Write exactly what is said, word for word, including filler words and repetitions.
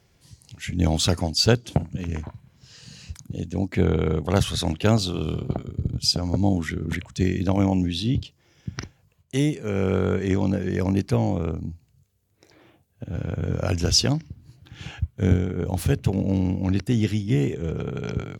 Je suis né en cinquante-sept et, et donc euh, voilà, soixante-quinze, euh, c'est un moment où, je, où j'écoutais énormément de musique et, euh, et, on, et en étant euh, euh, alsacien, euh, en fait on, on était irrigué euh,